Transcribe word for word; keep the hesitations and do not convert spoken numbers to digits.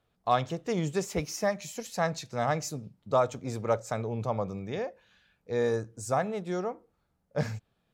Ankette yüzde seksen küsür sen çıktın. Yani hangisi daha çok iz bıraktı sen de unutamadın diye. Ee, zannediyorum